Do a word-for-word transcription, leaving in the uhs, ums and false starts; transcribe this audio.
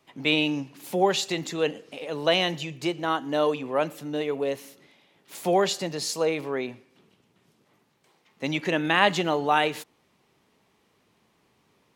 being forced into an, a land you did not know, you were unfamiliar with, forced into slavery, then you can imagine a life